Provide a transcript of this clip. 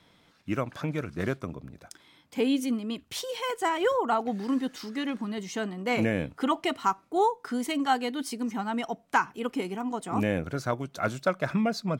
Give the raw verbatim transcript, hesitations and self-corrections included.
이런 판결을 내렸던 겁니다. 데이지 님이 피해자요라고 물음표 두 개를 보내주셨는데 네. 그렇게 받고 그 생각에도 지금 변함이 없다 이렇게 얘기를 한 거죠. 네, 그래서 하고 아주 짧게 한 말씀만